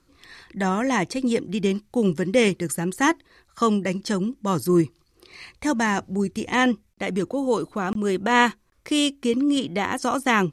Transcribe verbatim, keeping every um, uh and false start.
Đó là trách nhiệm đi đến cùng vấn đề được giám sát, không đánh trống bỏ dùi. Theo bà Bùi Thị An, đại biểu Quốc hội khóa mười ba, khi kiến nghị đã rõ ràng,